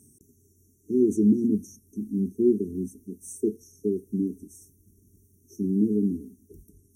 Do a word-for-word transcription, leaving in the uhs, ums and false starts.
How has he managed to improvise at such short notice? She never knew.